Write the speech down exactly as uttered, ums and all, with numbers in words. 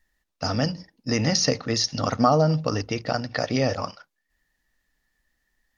Tamen li ne sekvis normalan politikan karieron.